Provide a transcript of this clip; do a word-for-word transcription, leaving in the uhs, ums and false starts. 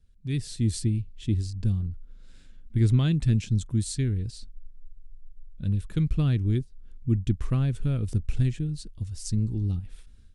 This, you see, she has done, because my intentions grew serious, and if complied with, would deprive her of the pleasures of a single life.